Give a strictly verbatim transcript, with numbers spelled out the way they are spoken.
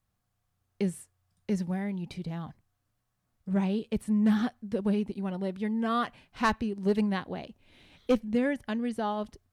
is is wearing you two down, right? It's not the way that you want to live. You're not happy living that way. If there's unresolved